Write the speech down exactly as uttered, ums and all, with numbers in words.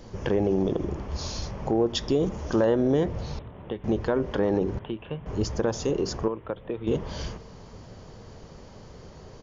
Training मिलेगी, coach के claim में टेक्निकल ट्रेनिंग। ठीक है, इस तरह से स्क्रॉल करते हुए